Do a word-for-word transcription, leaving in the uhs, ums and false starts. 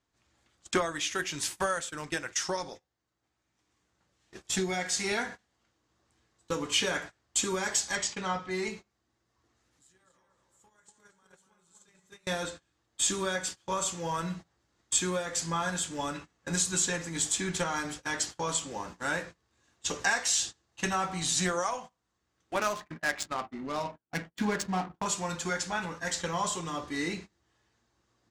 do our restrictions first so we don't get into trouble. Get two x here. Double check. two x, x cannot be zero. four x squared minus one is the same thing as two x plus one, two x minus one, and this is the same thing as two times x plus one, right? So x cannot be zero. What else can x not be? Well, two x plus one and two x minus one. X can also not be